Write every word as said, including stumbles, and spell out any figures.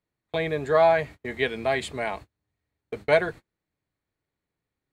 clean and dry, you'll get a nice mount. The better